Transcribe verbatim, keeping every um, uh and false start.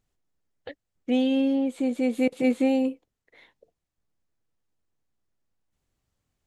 Sí, sí, sí, sí, sí, sí.